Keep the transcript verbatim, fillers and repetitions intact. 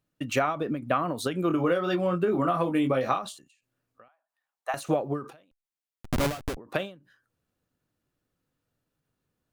a job at McDonald's. They can go do whatever they want to do. We're not holding anybody hostage, right? That's what we're paying. You know, like what we're paying.